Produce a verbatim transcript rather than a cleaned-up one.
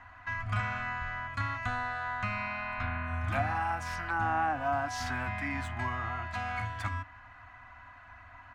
Last night I said these words to